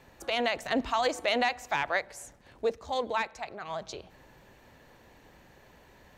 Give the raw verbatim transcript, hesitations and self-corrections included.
Spandex and polyspandex fabrics with cold black technology.